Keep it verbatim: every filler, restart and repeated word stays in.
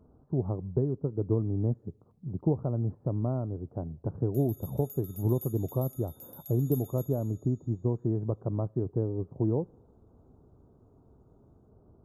שהוא הרבה יותר גדול מנשק. ויכוח על הנשמה האמריקנית, החירות, החופש, גבולות הדמוקרטיה. האם דמוקרטיה אמיתית היא זו שיש בה כמה שיותר זכויות?